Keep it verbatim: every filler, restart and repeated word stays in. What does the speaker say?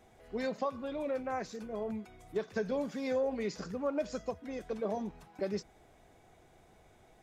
ويفضلون الناس انهم يقتدون فيهم، يستخدمون نفس التطبيق اللي هم قاعد